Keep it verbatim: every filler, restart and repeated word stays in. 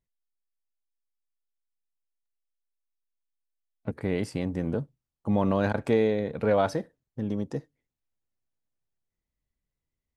Ok, sí, entiendo. Como no dejar que rebase el límite.